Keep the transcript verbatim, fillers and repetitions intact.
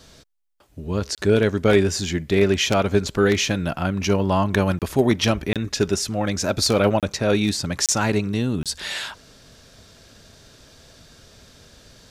What's good, everybody? This is your daily shot of inspiration. I'm Joe Longo, and before we jump into this morning's episode, I want to tell you some exciting news.